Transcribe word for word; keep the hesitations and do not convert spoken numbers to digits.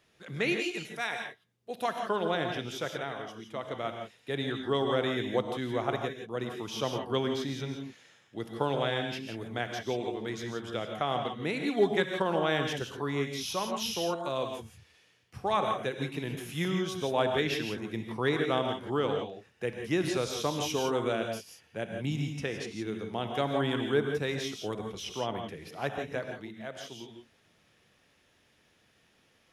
Maybe, in fact, we'll talk to Colonel Lange in the second hour as we talk about getting your grill ready and what to, how to get ready for summer grilling season with Colonel Lange and with Max Gold of Amazing Ribs dot com. But maybe we'll get Colonel Lange to create some sort of product that we can infuse the libation with. He can create it on the grill that gives us some sort of that, that meaty taste, either the Montgomeryan rib taste or the pastrami taste. I think that would be absolutely